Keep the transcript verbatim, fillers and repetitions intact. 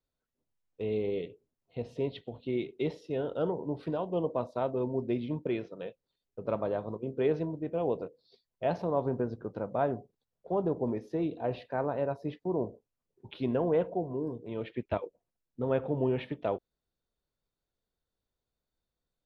é, recente, porque esse an- ano, no final do ano passado, eu mudei de empresa, né? Eu trabalhava numa empresa e mudei para outra. Essa nova empresa que eu trabalho, quando eu comecei, a escala era seis por um, o que não é comum em hospital. Não é comum em hospital.